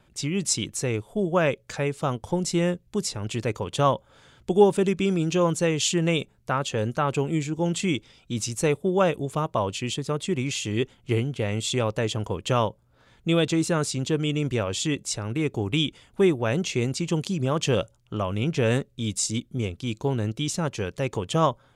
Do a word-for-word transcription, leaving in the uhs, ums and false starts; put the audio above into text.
即日起在户外开放空间不强制戴口罩。不过，菲律宾民众在室内搭乘大众运输工具以及在户外无法保持社交距离时，仍然需要戴上口罩。另外，这一项行政命令表示，强烈鼓励未完全接种疫苗者、老年人以及免疫功能低下者戴口罩，